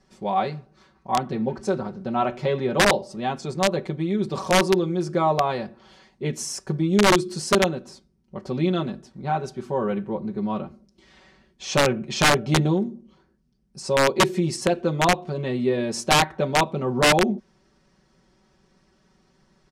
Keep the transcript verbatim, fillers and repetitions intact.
Why? Aren't they muktzah? They're not a keli at all. So the answer is no, they could be used. The chazal of mizga alaya. It could be used to sit on it or to lean on it. We had this before already, brought in the Gemara. Sharginu. So if he set them up and he uh, stacked them up in a row,